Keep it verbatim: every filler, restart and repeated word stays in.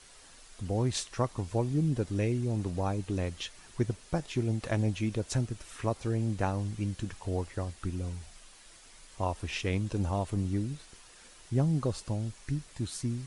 The boy struck a volume that lay on the wide ledge with a petulant energy that sent it fluttering down into the courtyard below. Half ashamed and half amused, young Gaston peeped to see